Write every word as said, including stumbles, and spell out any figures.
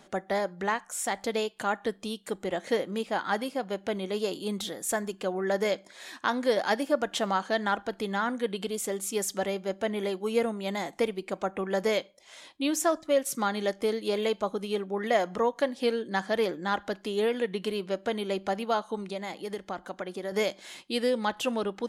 பட்ட black Saturday காட்டு தீக்கு பிறகு மிக அதிக வெப்பநிலையை இன்று சந்திக்க உள்ளது. அங்கு அதிகபட்சமாக நாற்பத்தி நான்கு டிகிரி செல்சியஸ் வரை வெப்பநிலை உயரும் என தெரிவிக்கப்பட்டுள்ளது. நியூ சவுத் வேல்ஸ் மாநிலத்தில் எல்லை பகுதியில் உள்ள புரோக்கன் ஹில் நகரில் நாற்பத்தி ஏழு டிகிரி வெப்பநிலை பதிவாகும் என எதிர்பார்க்கப்படுகிறது. இது மற்றொரு